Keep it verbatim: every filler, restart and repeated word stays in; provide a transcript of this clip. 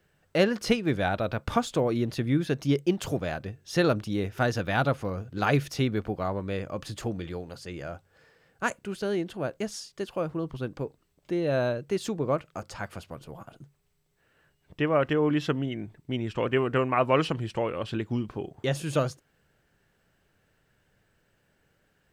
Alle tv-værter, der påstår i interviews, at de er introverte, selvom de faktisk er værter for live-tv-programmer med op til to millioner seere. Nej, du er stadig introvert. Yes, det tror jeg hundrede procent på. Det er, det er super godt, og tak for sponsoratet. Det var, det var jo ligesom min, min historie. Det var, det var en meget voldsom historie også at lægge ud på. Jeg synes også,